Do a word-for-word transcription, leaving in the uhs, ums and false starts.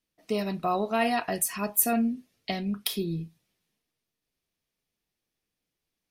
Deren Baureihe als Hudson M K